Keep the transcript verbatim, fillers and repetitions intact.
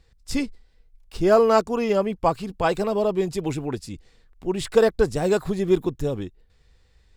ছিঃ, খেয়াল না করেই আমি পাখির পায়খানা ভরা বেঞ্চে বসে পড়েছি। পরিষ্কার একটা জায়গা খুঁজে বের করতে হবে।